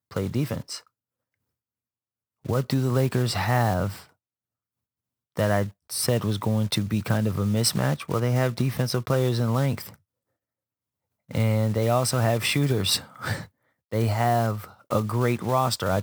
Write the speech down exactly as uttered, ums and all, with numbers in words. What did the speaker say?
play defense. What do the Lakers have that I said was going to be kind of a mismatch? Well, they have defensive players in length. And they also have shooters. They have a great roster. I